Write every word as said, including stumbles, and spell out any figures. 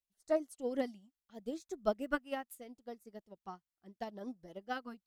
Textile ಸ್ಟೋರಲ್ಲಿ ಅದೆಷ್ಟ್ ಬಗೆ ಬಗೆಯಾದ್ ಸೆಂಟ್‌ಗಳ್ ಸಿಗತ್ವಪ್ಪ ಅಂತ ನಂಗ್ ಬೆರಗಾಗೋಯ್ತು.